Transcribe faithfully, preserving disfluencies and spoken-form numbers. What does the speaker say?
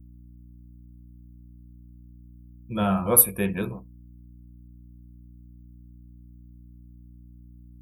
Não, eu acertei mesmo.